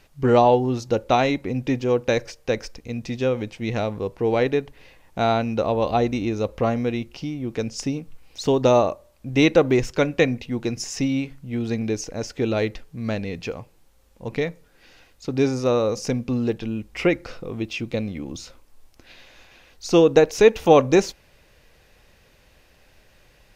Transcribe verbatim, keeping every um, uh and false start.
browse the type integer, text text integer, which we have uh, provided, and our I D is a primary key, you can see. So the database content you can see using this SQLite manager. Okay, so this is a simple little trick which you can use. So that's it for this